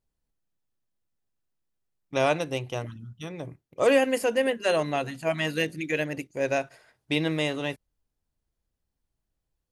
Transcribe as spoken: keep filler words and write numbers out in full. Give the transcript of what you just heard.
Ve ben de denk gelmedim. Kendim. Öyle yani mesela demediler onlar da. Hiç "Ha, mezuniyetini göremedik veya birinin mezuniyeti